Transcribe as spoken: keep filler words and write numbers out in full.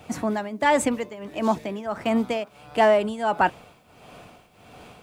es fundamental. Siempre te, hemos tenido gente que ha venido a partir